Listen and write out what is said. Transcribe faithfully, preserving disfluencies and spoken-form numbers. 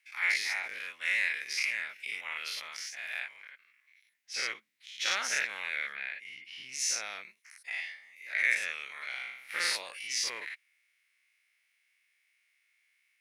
I haven't landed his camp in one of those songs at that moment. So, Jonathan, on the other hand, he, he's, um, I gotta tell you more about him. First of all, he spoke